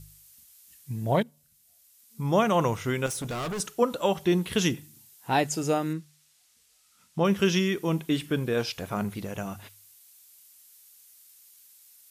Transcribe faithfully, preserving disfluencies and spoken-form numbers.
Moin. Moin Onno, schön, dass du da bist und auch den Krischi. Hi zusammen. Moin Krischi und ich bin der Stefan wieder da.